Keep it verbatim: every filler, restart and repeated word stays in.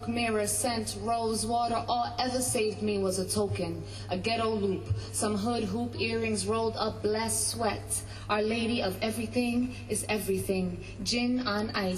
Mirror, scent, rose, water, all ever saved me was a token, a ghetto loop, some hood hoop, earrings rolled up, blessed sweat. Our Lady of everything is everything, gin on ice.